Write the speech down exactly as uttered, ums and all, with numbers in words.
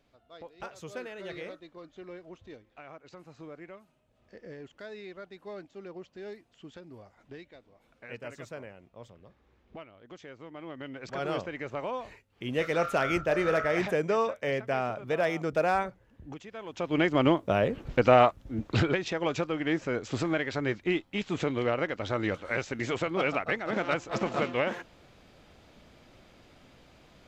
Ah, zuzenean inaki, eh? Euskadi entzule guztioi. Esan zazu berriro? Euskadi Irratiko entzule guztioi zuzendua, dedikatua. Eta zuzenean, oso, no? Bueno, ikusi ez du, Manu, hemen eskatu besterik ez dago. Iñaki Elortza agintari berak agintzen du, eta bera agindutara... Gutxitan lotxatu nahiz, Manu. Bai. Eta lehixiako lotxatu egin nahiz, zuzendarek esan dit, i, i zuzendu behar dek, eta esan diot. Ez, ni zuzendu, ez da, venga, venga, eta ez, ez da zuzendu, eh?